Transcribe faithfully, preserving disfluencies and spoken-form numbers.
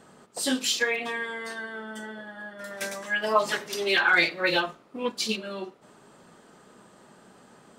Soup strainer. Where the hell is everything? Alright, here we go. Oh, Temu.